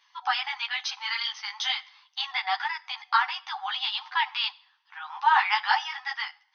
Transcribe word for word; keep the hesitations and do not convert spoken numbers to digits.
பயண நிகழ்ச்சி நிரலில் சென்று இந்த நகரத்தின் அனைத்து ஒளியையும் கண்டேன். ரொம்ப அழகா இருந்தது.